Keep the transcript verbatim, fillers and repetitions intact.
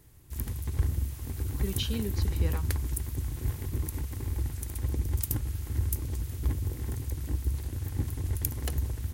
Включи Люцифера.